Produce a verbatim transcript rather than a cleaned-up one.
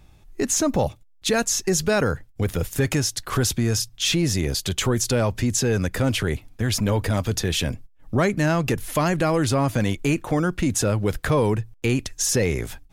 It's simple. Jets is better. With the thickest, crispiest, cheesiest Detroit-style pizza in the country, there's no competition. Right now, get five dollars off any eight-corner pizza with code eight save.